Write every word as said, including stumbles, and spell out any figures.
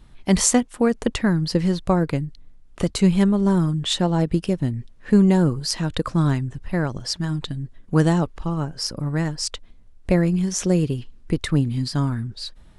and set forth the terms of his bargain, that to him alone shall I be given, who knows how to climb the perilous mountain without pause or rest, bearing his lady between his arms.